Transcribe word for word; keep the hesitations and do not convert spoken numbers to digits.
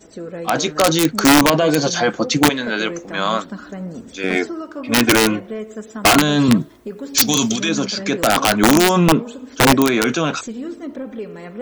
아직까지 그 바닥에서 잘 버티고 있는 애들 보면 이제 걔네들은 나는 죽어도 무대에서 죽겠다 약간 요런 정도의 열정을 갖고